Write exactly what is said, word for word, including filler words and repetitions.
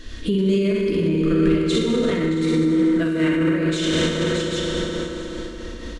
He lived in a perpetual attitude of aberration.